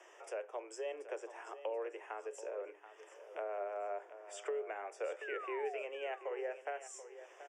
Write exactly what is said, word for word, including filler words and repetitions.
uh, comes in because it ha already has its own uh, screw mount. So if you're, if you're using an E F or E F S,